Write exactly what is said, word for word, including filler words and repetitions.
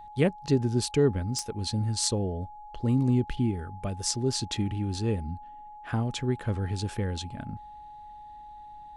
Yet did the disturbance that was in his soul plainly appear by the solicitude he was in how to recover his affairs again.